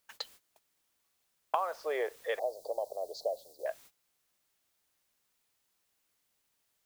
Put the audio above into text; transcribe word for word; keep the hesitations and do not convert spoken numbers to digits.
Honestly, it, it hasn't come up in our discussions yet.